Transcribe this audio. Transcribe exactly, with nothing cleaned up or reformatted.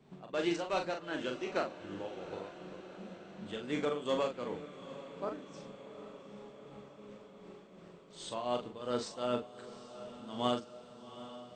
अब्बा जी ज़बह करना है, जल्दी कर, जल्दी करो, ज़बह करो। पर सात बरस तक नमाज